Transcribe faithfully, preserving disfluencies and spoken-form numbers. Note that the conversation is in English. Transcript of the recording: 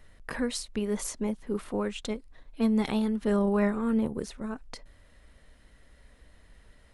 Cursed be the smith who forged it, and the anvil whereon it was wrought.